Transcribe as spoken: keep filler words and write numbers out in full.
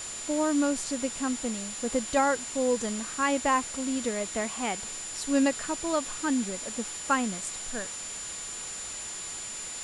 Foremost of the company, with a dark golden high-backed leader at their head, swim a couple of hundred of the finest perch.